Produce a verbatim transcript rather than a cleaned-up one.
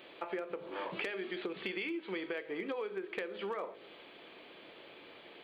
I forgot to Kevin do some C Ds for me back then. You know what it is, Kevin. It's Rel.